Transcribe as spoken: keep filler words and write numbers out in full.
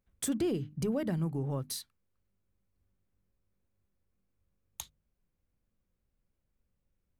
Today, the weather no go hot.